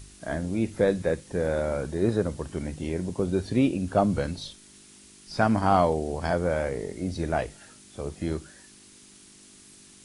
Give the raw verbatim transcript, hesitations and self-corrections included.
and we felt that uh, there is an opportunity here because the three incumbents somehow have an easy life. So if you